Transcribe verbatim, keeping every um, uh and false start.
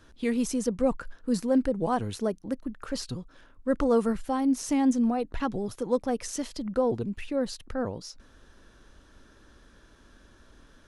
Here he sees a brook whose limpid waters, like liquid crystal, ripple over fine sands and white pebbles that look like sifted gold and purest pearls.